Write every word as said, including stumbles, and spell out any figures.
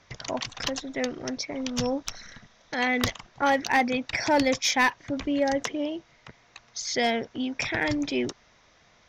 off because I don't want it anymore. And I've added colour chat for V I P, so you can do